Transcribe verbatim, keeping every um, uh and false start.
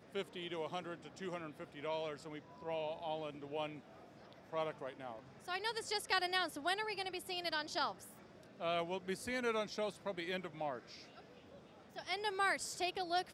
fifty to one hundred to two hundred fifty dollars, and we throw all into one product right now. So I know this just got announced. When are we going to be seeing it on shelves? Uh, we'll be seeing it on shelves probably end of March. Okay. So end of March, take a look